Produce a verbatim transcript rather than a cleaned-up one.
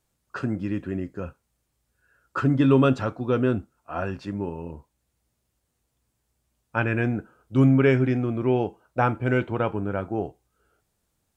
큰 길이 되니까. 큰 길로만 자꾸 가면 알지 뭐. 아내는 눈물에 흐린 눈으로 남편을 돌아보느라고